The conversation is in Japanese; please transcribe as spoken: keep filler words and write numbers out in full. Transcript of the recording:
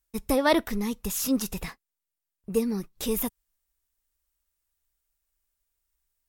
絶対悪くないって信じてた。でも警察